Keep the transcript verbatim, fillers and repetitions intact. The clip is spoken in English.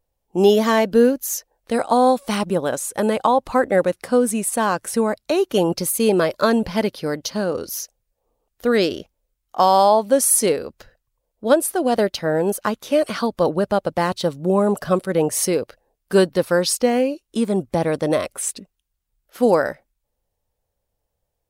Knee-high boots? They're all fabulous, and they all partner with cozy socks who are aching to see my unpedicured toes. Three. All the soup. Once the weather turns, I can't help but whip up a batch of warm, comforting soup. Good the first day, even better the next. Four.